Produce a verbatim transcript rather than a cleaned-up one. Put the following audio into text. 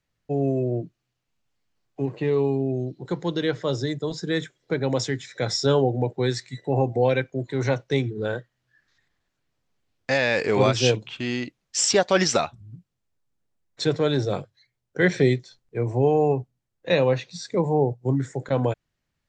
o, o, que eu, o que eu poderia fazer, então, seria tipo, pegar uma certificação, alguma coisa que corrobora com o que eu já tenho, né? É, eu Por acho exemplo, que se atualizar. se atualizar. Perfeito. Eu vou. É, eu acho que isso que eu vou, vou me focar mais.